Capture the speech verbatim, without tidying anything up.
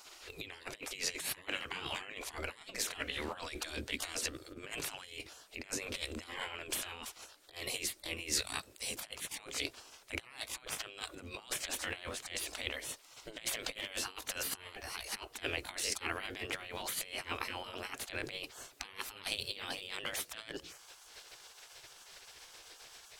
you know, I think he's excited about learning from it. I think it's going to be really good because mentally he doesn't get down on himself, and he's, and he's, uh, he takes coaching. The guy that coached him the, the most yesterday was Jason Peters. Jason Peters off to the side, I helped him. Of course, he's got a rib injury. We'll see how, how long that's going to be. But I thought he, you know, he understood